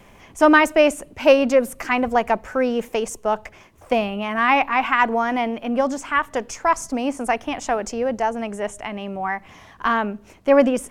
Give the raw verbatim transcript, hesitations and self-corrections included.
So MySpace page is kind of like a pre-Facebook thing, and I, I had one, and, and you'll just have to trust me since I can't show it to you. It doesn't exist anymore. Um, there were these